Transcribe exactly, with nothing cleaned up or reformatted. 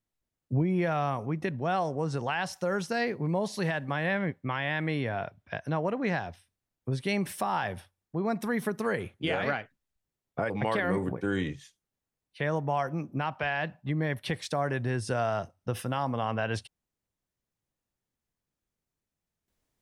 we uh, we did well. What was it last Thursday? We mostly had Miami. Miami. Uh, no, what did we have? It was game five. We went three for three. Yeah, right. right. I had Martin I over threes. Caleb Martin, not bad. You may have kickstarted his uh, the phenomenon that is